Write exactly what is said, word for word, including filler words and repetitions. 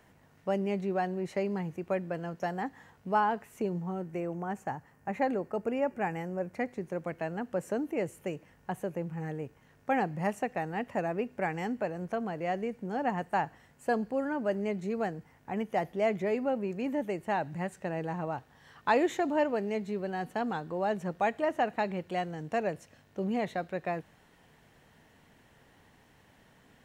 वन्यजीवांविषयी माहितीपट बनवताना वाघ, सिंह, देवमासा अशा लोकप्रिय प्राण्यांवरच्या चित्रपटांना पसंती असते असं ते म्हणाले. पण अभ्यासकांना ठराविक प्राण्यांपर्यंत मर्यादित न राहता संपूर्ण वन्यजीवन आणि त्यातल्या जैवविविधतेचा अभ्यास करायला हवा. आयुष्यभर वन्यजीवनाचा मागोवा झपाटल्यासारखा घेतल्यानंतरच तुम्ही अशा प्रकार